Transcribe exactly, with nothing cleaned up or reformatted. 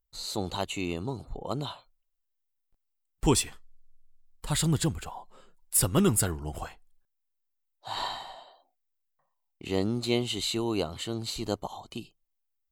送他去孟婆那儿。不行，他伤得这么重，怎么能再入轮回？唉，人间是休养生息的宝地，